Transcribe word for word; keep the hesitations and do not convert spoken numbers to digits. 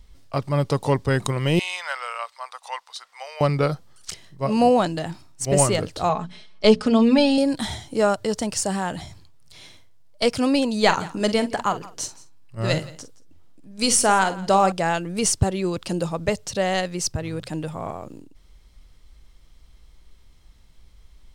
Att man inte har koll på ekonomin eller att man inte har koll på sitt mående? Va? Mående, speciellt. Måendet. Ja. Ekonomin, jag, jag tänker så här. Ekonomin, ja, men det är inte allt. Du vet, vissa dagar, viss period kan du ha bättre, viss period kan du ha